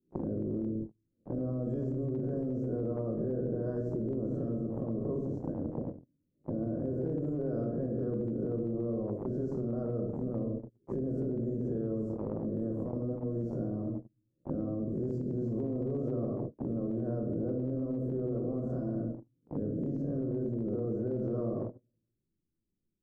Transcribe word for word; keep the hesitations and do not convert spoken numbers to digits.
And, and uh, just do the things that uh, they're, they're actually doing from a coaching standpoint. Uh, if they do that, I think they'll be, they'll be well off. It's just a matter of, you know, getting to the details, um, being fundamentally sound, and um, just, just doing a good job. You know, you have eleven men on the field at one time. If each individual does their job,